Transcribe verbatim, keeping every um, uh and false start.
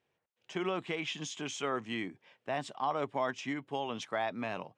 Two locations to serve you. That's Auto Parts U-Pull and Scrap Metal.